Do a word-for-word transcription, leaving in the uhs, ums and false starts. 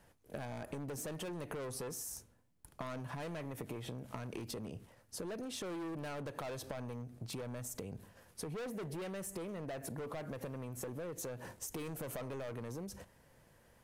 uh, in the central necrosis on high magnification on H and E. So let me show you now the corresponding G M S stain. So here's the G M S stain, and that's Grocott methenamine silver. It's a stain for fungal organisms.